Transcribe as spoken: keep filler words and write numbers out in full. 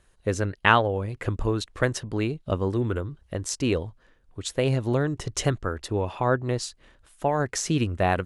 is an alloy composed principally of aluminum and steel, which they have learned to temper to a hardness far exceeding that of